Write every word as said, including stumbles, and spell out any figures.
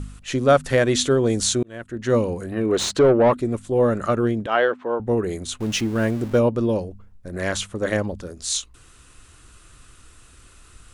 She left Hattie Sterling soon after Joe, and he was still walking the floor and uttering dire forebodings when she rang the bell below and asked for the Hamiltons.